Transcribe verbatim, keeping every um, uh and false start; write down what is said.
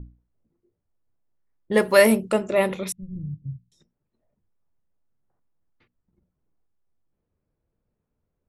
Lo puedes encontrar en restaurantes.